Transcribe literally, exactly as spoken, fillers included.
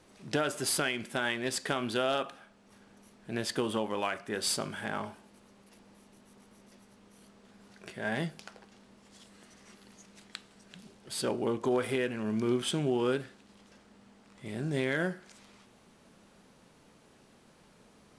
does the same thing. This comes up and this goes over like this somehow. Okay. So we'll go ahead and remove some wood in there.